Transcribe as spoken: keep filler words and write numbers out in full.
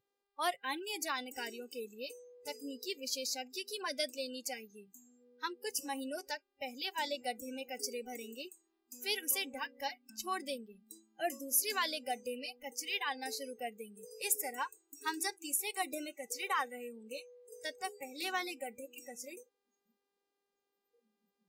और अन्य जानकारियों के लिए तकनीकी विशेषज्ञ की मदद लेनी चाहिए। हम कुछ महीनों तक पहले वाले गड्ढे में कचरे भरेंगे, फिर उसे ढक कर छोड़ देंगे और दूसरे वाले गड्ढे में कचरे डालना शुरू कर देंगे। इस तरह हम जब तीसरे गड्ढे में कचरे डाल रहे होंगे तब तक पहले वाले गड्ढे के कचरे